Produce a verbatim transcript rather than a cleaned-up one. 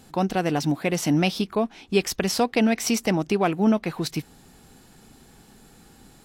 contra de las mujeres en México y expresó que no existe motivo alguno que justifique